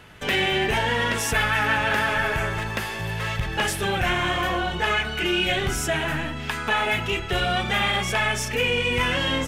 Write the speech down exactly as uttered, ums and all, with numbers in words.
Esperança, pastoral da criança, para que todas as crianças